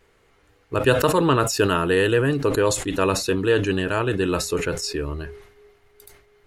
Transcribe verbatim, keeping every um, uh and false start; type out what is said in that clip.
La piattaforma nazionale è l'evento che ospita l'assemblea generale dell'associazione.